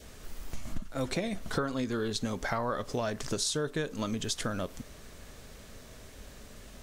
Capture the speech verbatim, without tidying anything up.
Okay, currently there is no power applied to the circuit. Let me just turn up